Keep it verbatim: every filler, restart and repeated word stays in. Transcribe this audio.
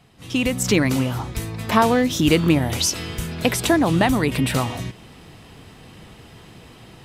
heated steering wheel, power heated mirrors, external memory control,